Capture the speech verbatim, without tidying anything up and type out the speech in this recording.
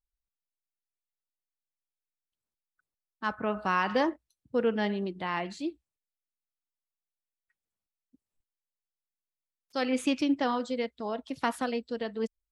Aprovada por unanimidade. Solicito, então, ao diretor que faça a leitura do